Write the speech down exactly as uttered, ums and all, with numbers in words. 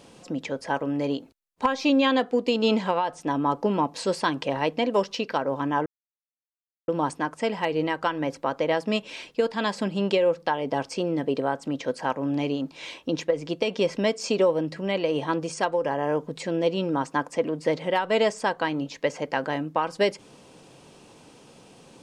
միջոցառումներին։ Փաշինյանը Պուտինին հղած նամակում ափսոսանք է հայտնել, որ չի կարողանալու մասնակցել հայրենական մեծ պատերազմի յոթանասունհինգերորդ տարեդարձին նվիրված միջոցառումներին։ Ինչպես գիտեք, ես մեծ սիրով ընդունել էի հանդիսավոր արարողություններին մասնակցելու ձեր հրավերը, սակայն ինչպես հետագայում պարզվեց,